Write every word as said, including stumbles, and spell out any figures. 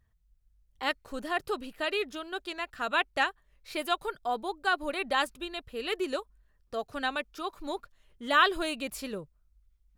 এক ক্ষুধার্ত ভিখারীর জন্য কেনা খাবারটা সে যখন অবজ্ঞাভরে ডাস্টবিনে ফেলে দিল, তখন আমার চোখমুখ লাল হয়ে গেছিল।